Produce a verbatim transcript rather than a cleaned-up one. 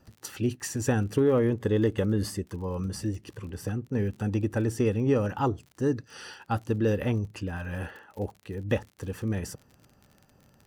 Netflix. Sen tror jag ju inte det är lika mysigt att vara musikproducent nu, utan digitalisering gör alltid att det blir enklare och bättre för mig.